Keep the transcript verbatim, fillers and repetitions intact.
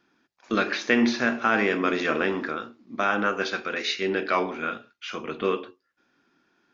L'extensa àrea marjalenca va anar desapareixent a causa, sobretot,